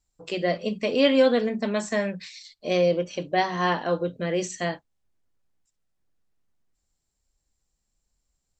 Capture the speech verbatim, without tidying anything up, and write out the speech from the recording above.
وكده. انت ايه الرياضة اللي انت مثلا آه، بتحبها او بتمارسها؟